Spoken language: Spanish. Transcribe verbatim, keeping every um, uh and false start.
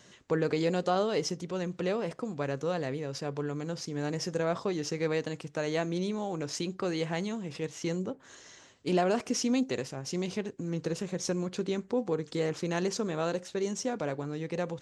Por lo que yo he notado, ese tipo de empleo es como para toda la vida. O sea, por lo menos si me dan ese trabajo, yo sé que voy a tener que estar allá mínimo unos cinco o diez años ejerciendo. Y la verdad es que sí me interesa, sí me, ejer- me interesa ejercer mucho tiempo porque al final eso me va a dar experiencia para cuando yo quiera